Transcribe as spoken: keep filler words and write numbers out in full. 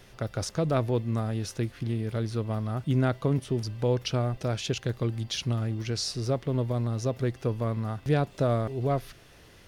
Taka kaskada wodna jest w tej chwili realizowana i na końcu zbocza ta ścieżka ekologiczna już jest zaplanowana, zaprojektowana, wiata, ławki.